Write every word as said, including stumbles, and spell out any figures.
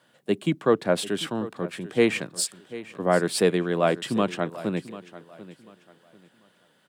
They keep protesters from approaching patients. Providers say they rely too much on clinic